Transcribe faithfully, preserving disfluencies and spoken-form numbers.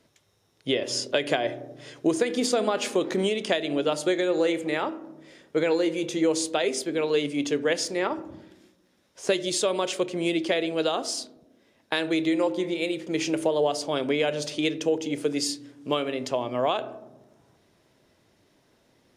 Yes, okay. Well, thank you so much for communicating with us. We're going to leave now. We're going to leave you to your space. We're going to leave you to rest now. Thank you so much for communicating with us. And we do not give you any permission to follow us home. We are just here to talk to you for this moment in time, all right?